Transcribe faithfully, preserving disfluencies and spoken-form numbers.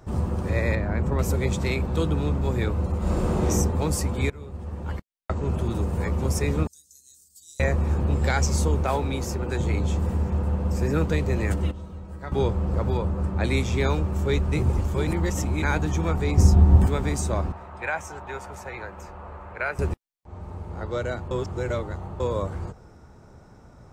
É, a informação que a gente tem é que todo mundo morreu. Eles conseguiram acabar com tudo. É que vocês não estão entendendo o que é um caça soltar um míssil em cima da gente. Vocês não estão entendendo. Acabou, acabou. A Legião foi, de, foi investigada de uma vez, de uma vez só. Graças a Deus que eu saí antes. Graças a Deus. Agora, ô, droga. Ô.